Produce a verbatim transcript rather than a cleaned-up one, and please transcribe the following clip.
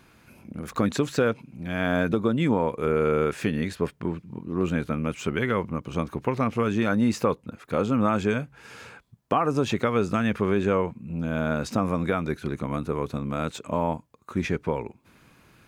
w końcówce dogoniło Phoenix, bo różnie ten mecz przebiegał. Na początku Portland prowadzili, a nieistotne. W każdym razie bardzo ciekawe zdanie powiedział Stan Van Gundy, który komentował ten mecz o Chrisie Paulu.